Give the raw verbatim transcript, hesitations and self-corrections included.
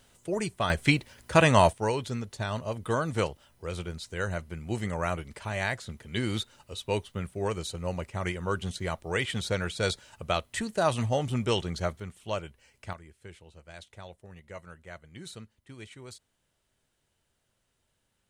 forty-five feet, cutting off roads in the town of Guerneville. Residents there have been moving around in kayaks and canoes. A spokesman for the Sonoma County Emergency Operations Center says about two thousand homes and buildings have been flooded. County officials have asked California Governor Gavin Newsom to issue a